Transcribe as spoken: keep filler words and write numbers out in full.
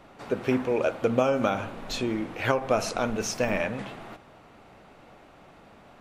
the people at the MoMA to help us understand